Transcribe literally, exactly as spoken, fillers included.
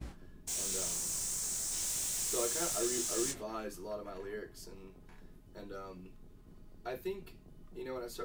And um, so I kind of I, re- I revised a lot of my lyrics, and and um, I think you know when I started